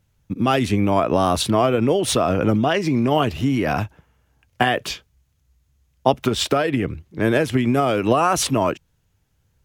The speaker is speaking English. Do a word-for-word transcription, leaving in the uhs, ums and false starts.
Amazing night last night, and also an amazing night here at Optus Stadium. And as we know, last night